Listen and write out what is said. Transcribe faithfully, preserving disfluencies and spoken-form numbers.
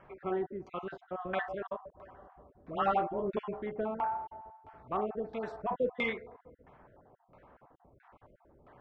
এখানে সাজেস্ট করা হয়েছিল তার বন্ধুর পিতা বাংলাদেশের স্থপতি